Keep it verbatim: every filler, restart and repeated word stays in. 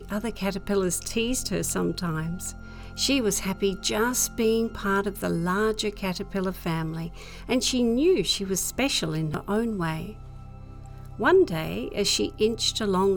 Other caterpillars teased her sometimes. She was happy just being part of the larger caterpillar family, and she knew she was special in her own way. One day, as she inched along